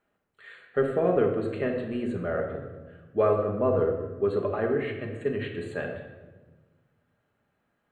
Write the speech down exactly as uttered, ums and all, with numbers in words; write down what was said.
Her father was Cantonese American, while her mother was of Irish and Finnish descent.